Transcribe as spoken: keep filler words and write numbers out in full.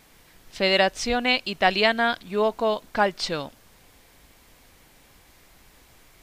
Federazione Italiana Giuoco Calcio.